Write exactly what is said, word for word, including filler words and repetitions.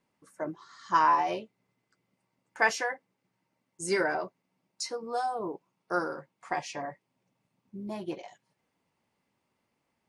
from high pressure, zero, to lower pressure, negative.